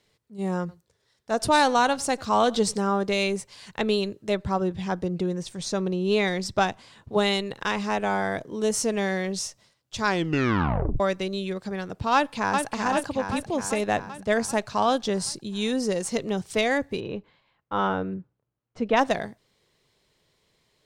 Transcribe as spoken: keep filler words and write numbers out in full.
Yeah. That's why a lot of psychologists nowadays, I mean, they probably have been doing this for so many years, but when I had our listeners chime in or they knew you were coming on the podcast, podcast I had a couple podcast, people podcast, say that podcast, their psychologist podcast. uses hypnotherapy um, together.